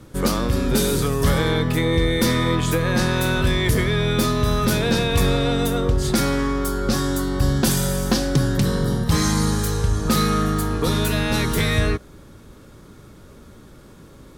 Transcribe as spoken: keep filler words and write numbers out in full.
From this wreckage that he left, but I can't